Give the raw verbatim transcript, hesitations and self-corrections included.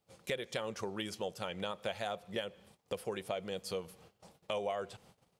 get it down to a reasonable time, not to have, yeah, the forty-five minutes of O R time.